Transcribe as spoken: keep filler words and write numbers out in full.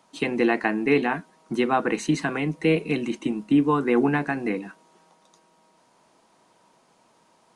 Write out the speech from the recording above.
La Virgen de la Candela lleva precisamente el distintivo de una candela.